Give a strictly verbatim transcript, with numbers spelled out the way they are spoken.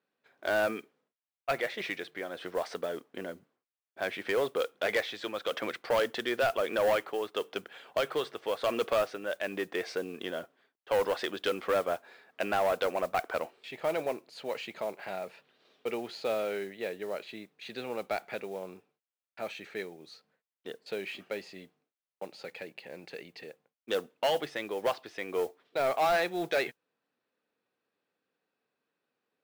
Um, I guess she should just be honest with Ross about, you know, how she feels, but I guess she's almost got too much pride to do that. Like, no, I caused up the, I caused the fuss. I'm the person that ended this, and you know, told Ross it was done forever, and now I don't want to backpedal. She kind of wants what she can't have, but also, yeah, you're right. She she doesn't want to backpedal on how she feels. Yeah. So she basically wants her cake and to eat it. Yeah, I'll be single. Ross be single. No, I will date.